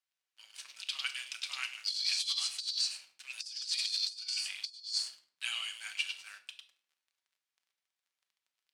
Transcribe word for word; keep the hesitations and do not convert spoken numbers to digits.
from the time, at the time, his songs from the sixties and seventies. Now I imagine they're